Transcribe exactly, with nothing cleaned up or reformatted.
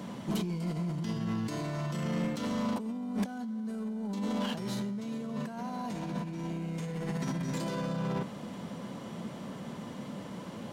天。孤单的我还是没有改变。